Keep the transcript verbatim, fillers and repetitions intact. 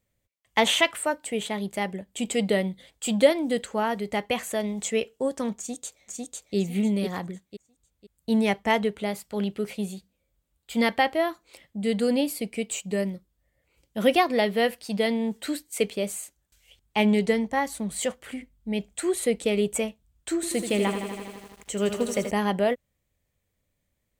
À chaque fois que tu es charitable, tu te donnes. Tu donnes de toi, de ta personne. Tu es authentique et vulnérable. Il n'y a pas de place pour l'hypocrisie. Tu n'as pas peur de donner ce que tu donnes. Regarde la veuve qui donne toutes ses pièces. Elle ne donne pas son surplus, mais tout ce qu'elle était, tout ce qu'elle a. Tu retrouves cette parabole